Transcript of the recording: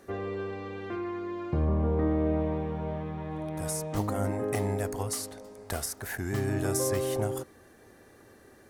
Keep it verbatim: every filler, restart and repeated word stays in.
Das Puckern in der Brust, das Gefühl, das sich nach